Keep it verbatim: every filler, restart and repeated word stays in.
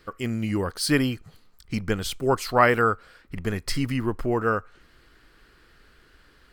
in New York City. He'd been a sports writer. He'd been a T V reporter.